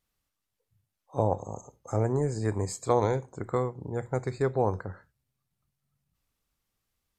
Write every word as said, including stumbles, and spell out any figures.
O, ale nie z jednej strony, tylko jak na tych jabłonkach.